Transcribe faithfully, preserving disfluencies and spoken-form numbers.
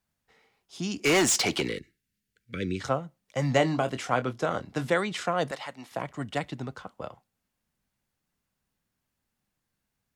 He is taken in by Micha and then by the tribe of Dan, the very tribe that had in fact rejected the Makawel.